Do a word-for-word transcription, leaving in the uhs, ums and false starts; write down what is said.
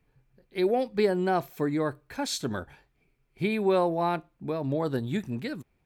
it won't be enough for your customer. He will want, well, more than you can give.